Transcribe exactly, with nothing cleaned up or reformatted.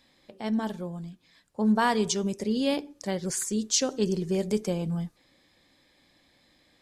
È marrone, con varie geometrie tra il rossiccio ed il verde tenue.